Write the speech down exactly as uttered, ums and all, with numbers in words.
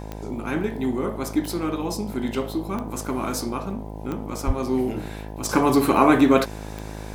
Ein Einblick, New Work, was gibt es so da draußen für die Jobsucher? Was kann man alles so machen? Ne? Was haben wir so, was kann man so für Arbeitgeber